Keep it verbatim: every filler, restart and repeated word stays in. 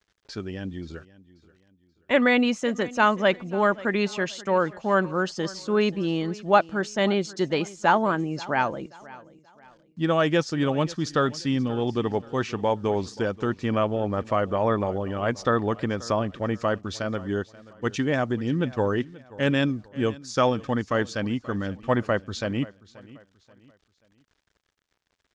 to the end user. And Randy, since it sounds like more producers stored corn versus soybeans, what percentage did they sell on these rallies? You know, I guess, you know, once we start seeing a little bit of a push above those, that thirteen level and that five dollar level, you know, I'd start looking at selling twenty-five percent of your, what you have in inventory, and then, you know, selling twenty-five cent increment, twenty-five percent increment.